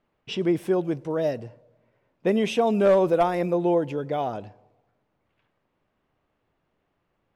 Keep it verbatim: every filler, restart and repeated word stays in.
shall be filled with bread. Then you shall know that I am the Lord your God.